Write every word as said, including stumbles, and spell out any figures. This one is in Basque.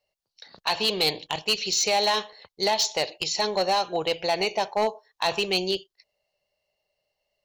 Adimen artifiziala laster izango da gure planetako adimenik